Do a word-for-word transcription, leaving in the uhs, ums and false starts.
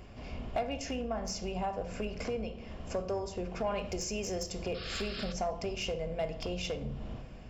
Every three months, we have a free clinic for those with chronic diseases to get free consultation and medication.